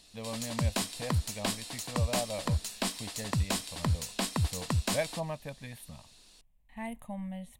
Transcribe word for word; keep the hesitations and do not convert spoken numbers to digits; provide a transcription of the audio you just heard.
Det var mer med ett testprogram. Vi tyckte det var värda att skicka ut info ändå. Så välkomna till att lyssna. Här kommer